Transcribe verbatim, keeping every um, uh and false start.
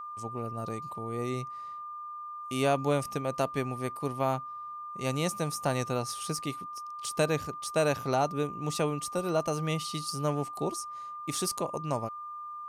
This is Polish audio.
w ogóle na rynku. I, i ja byłem w tym etapie, mówię, kurwa, ja nie jestem w stanie teraz wszystkich czterech, czterech lat, by, musiałbym cztery lata zmieścić znowu w kurs i wszystko od nowa.